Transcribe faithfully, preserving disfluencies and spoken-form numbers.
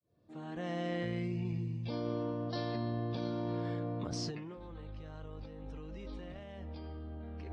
Farei, ma se non è chiaro dentro di te